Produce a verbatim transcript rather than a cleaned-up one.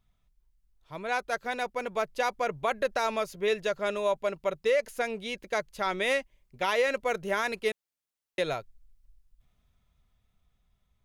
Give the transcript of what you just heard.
हमरा तखन अपन बच्चा पर बड्ड तामस भेल जखन ओ अपन प्रत्येक सङ्गीत कक्षामे गायन पर ध्यान केन्द्रित कयलक।